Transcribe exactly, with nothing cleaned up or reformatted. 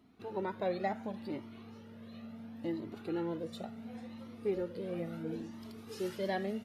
un poco más pabiladas porque, porque no hemos luchado. Pero que sinceramente